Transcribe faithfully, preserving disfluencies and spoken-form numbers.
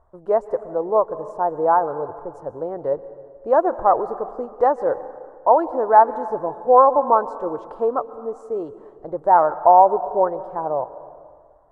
We've guessed it from the look of the side of the island where the prince had landed. The other part was a complete desert, owing to the ravages of a horrible monster which came up from the sea and devoured all the corn and cattle.